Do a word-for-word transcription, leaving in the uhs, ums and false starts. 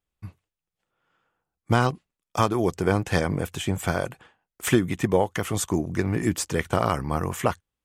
Mal hade återvänt hem efter sin färd, flugit tillbaka från skogen med utsträckta armar och flack